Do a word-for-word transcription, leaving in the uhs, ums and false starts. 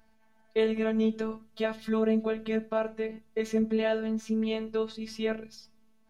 El granito, que aflora en cualquier parte, es empleado en cimientos y cierres.